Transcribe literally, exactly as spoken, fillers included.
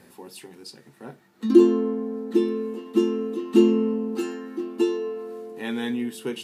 Fourth string of the second fret. And then you switch